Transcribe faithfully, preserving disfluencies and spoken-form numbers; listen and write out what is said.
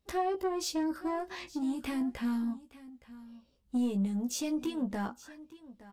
太多想和你探讨，也能签订的